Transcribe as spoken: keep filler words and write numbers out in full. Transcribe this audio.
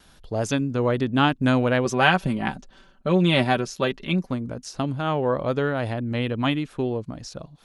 Pleasant, though I did not know what I was laughing at. Only I had a slight inkling that somehow or other I had made a mighty fool of myself.